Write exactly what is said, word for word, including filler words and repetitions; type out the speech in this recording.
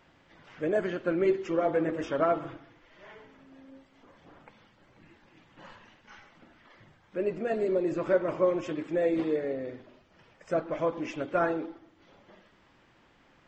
ונפש התלמיד קשורה בנפש הרב, ונדמה לי, אם אני זוכר נכון, שלפני uh, קצת פחות משנתיים